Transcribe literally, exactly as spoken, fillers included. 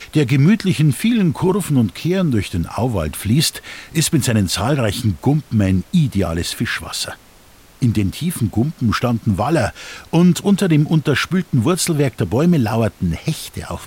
der gemütlich in vielen Kurven und Kehren durch den Auwald fließt, ist mit seinen zahlreichen Gumpen ein ideales Fischwasser. In den tiefen Gumpen standen Waller und unter dem unterspülten Wurzelwerk der Bäume lauerten Hechte auf